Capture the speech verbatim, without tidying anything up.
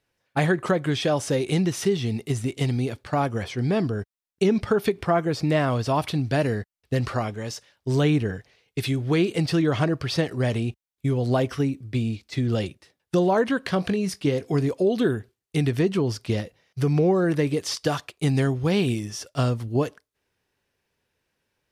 I heard Craig Groeschel say, indecision is the enemy of progress. Remember, imperfect progress now is often better than progress later. If you wait until you're one hundred percent ready, you will likely be too late. The larger companies get, or the older individuals get, the more they get stuck in their ways of what